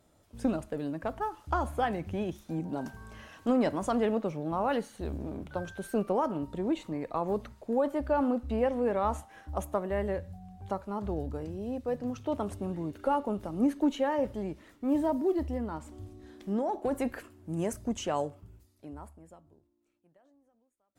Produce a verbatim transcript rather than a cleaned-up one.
Сына оставили на кота, а сами к ехиднам. Ну нет, на самом деле мы тоже волновались, потому что сын-то ладно, он привычный, а вот котика мы первый раз оставляли так надолго. И поэтому что там с ним будет, как он там, не скучает ли, не забудет ли нас. Но котик не скучал и нас не забыл. И даже не забыл